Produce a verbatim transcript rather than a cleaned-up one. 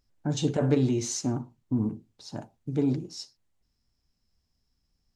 Una città bellissima. Mm, sì, bellissima.